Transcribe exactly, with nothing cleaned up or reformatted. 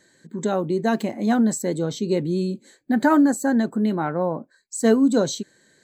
ပူတာဒေသခံအယောက်၂၀ကျော်ရှိခဲ့ပြီး၂၀၂၂ခုနှစ်မှာတော့၁၀ဦးကျော်ရှိ